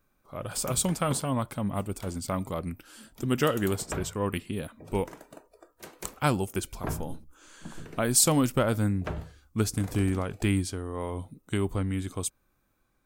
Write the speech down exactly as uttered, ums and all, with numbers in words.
God, I, I sometimes sound like I'm advertising SoundCloud, and the majority of you listening to this are already here, but I love this platform. Like, it's so much better than listening through like Deezer or Google Play Music or